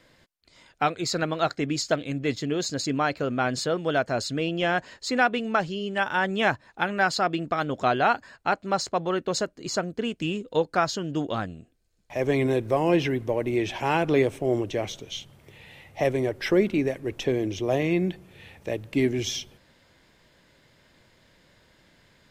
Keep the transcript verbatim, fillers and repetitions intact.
Ang isa namang aktivistang indigenous na si Michael Mansell mula Tasmania, sinabing mahinaan niya ang nasabing panukala at mas paborito sa isang treaty o kasunduan. Having an advisory body is hardly a form of justice. Having a treaty that returns land, that gives